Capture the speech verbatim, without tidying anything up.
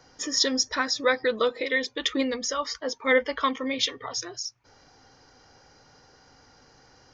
Systems pass record locators between themselves as part of the confirmation process.